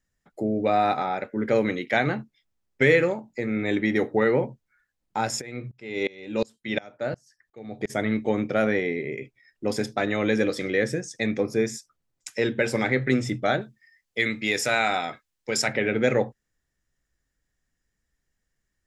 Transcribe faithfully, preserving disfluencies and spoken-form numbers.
Cuba, a República Dominicana, pero en el videojuego hacen que los piratas como que están en contra de los españoles, de los ingleses. Entonces el personaje principal empieza pues a querer derrocar